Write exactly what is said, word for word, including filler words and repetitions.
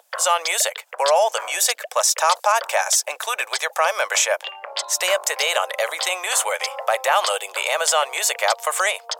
Amazon Music, or all the music plus top podcasts included with your Prime membership. Stay up to date on everything newsworthy by downloading the Amazon Music app for free